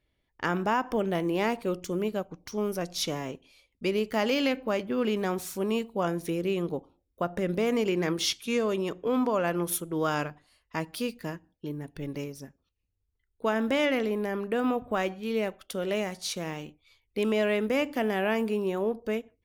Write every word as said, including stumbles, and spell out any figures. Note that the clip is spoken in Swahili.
ambapo ndani yake hutumika kutunza chai. Birika lile kwa juu lina mfuniko wa mviringo, kwa pembeni lina mshikio wenye umbo la nusu duara. Hakika linapendeza. Kwa mbele lina mdomo kwa ajili ya kutolea chai. Limerembeka na rangi nyeupe